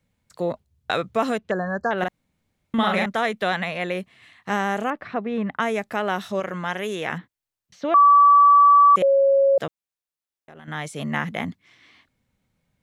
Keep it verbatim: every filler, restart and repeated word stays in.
kun pahoittelen jo tällä maalien taitoani, eli äh, Rakhavin Ajakala Hormaria. Suomi naisiin nähden.